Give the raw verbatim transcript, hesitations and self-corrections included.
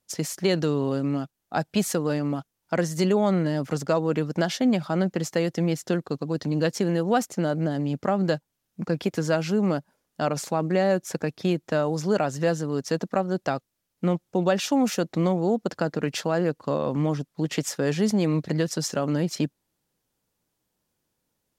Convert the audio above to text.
исследуемо, описываемо, разделенное в разговоре в отношениях, оно перестает иметь только какой-то негативной власти над нами, и, правда, какие-то зажимы расслабляются, какие-то узлы развязываются. Это, правда, так. Но по большому счету новый опыт, который человек может получить в своей жизни, ему придется все равно идти